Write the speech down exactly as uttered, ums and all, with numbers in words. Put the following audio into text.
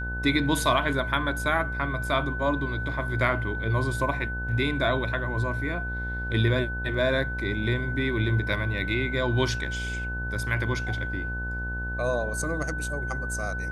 تيجي تبص على واحد زي محمد سعد، محمد سعد برضه من التحف بتاعته الناظر صلاح الدين، ده اول حاجه هو ظهر فيها. اللي بالي بالك الليمبي، والليمبي تمانية جيجا، وبوشكاش. انت سمعت بوشكاش اكيد؟ اه بس انا ما بحبش قوي محمد سعد يعني.